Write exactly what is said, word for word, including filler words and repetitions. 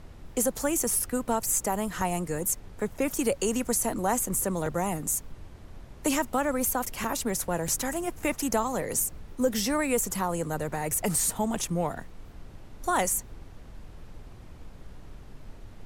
is a place to scoop up stunning high-end goods for fifty to eighty percent less than similar brands. They have buttery soft cashmere sweaters starting at fifty dollars, luxurious Italian leather bags, and so much more. Plus,